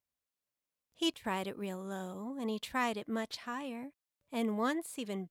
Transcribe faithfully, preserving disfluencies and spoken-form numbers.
He tried it real low, and he tried it much higher, and once even